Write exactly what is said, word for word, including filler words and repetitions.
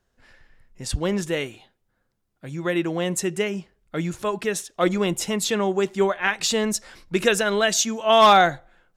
It's Wednesday. Are you ready to win today? Are you focused? Are you intentional with your actions? Because unless you are,